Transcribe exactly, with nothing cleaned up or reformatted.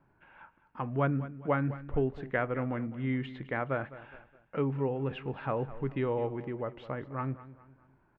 And when when pulled together and when used together, overall this will help with your with your website rank.